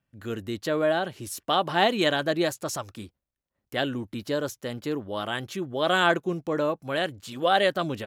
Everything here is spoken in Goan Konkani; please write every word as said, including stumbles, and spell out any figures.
गर्देच्या वेळार हिसपाभायर येरादारी आसता सामकी. त्या लुटीच्या रस्त्यांचेर वरांचीं वरां आडकून पडप म्हळ्यार जिवार येता म्हज्या.